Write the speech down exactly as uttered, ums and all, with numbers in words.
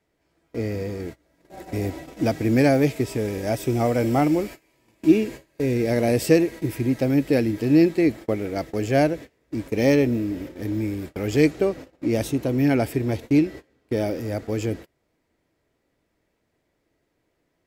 eh, eh, la primera vez que se hace una obra en mármol, y eh, agradecer infinitamente al intendente por apoyar y creer en, en mi proyecto, y así también a la firma Steel que eh, apoya